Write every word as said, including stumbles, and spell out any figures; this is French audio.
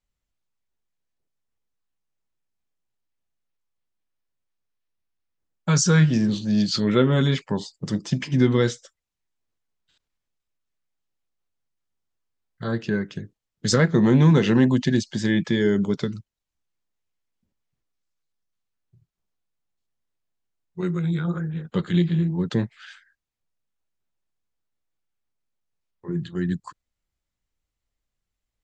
Ah, c'est vrai qu'ils ils sont jamais allés, je pense. Un truc typique de Brest. Ah, ok, ok. Mais c'est vrai que même nous, on n'a jamais goûté les spécialités euh, bretonnes. Oui, bah, il y a, il y a pas que les galets bretons. Oui, tu vois, du coup.